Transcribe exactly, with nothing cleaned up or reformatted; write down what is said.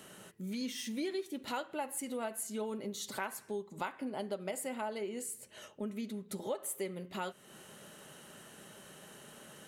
wie schwierig die Parkplatzsituation in Straßburg-Wacken an der Messehalle ist und wie du trotzdem einen Park